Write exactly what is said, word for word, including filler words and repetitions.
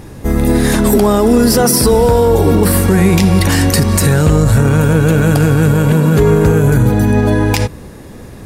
Why was I so afraid to tell her?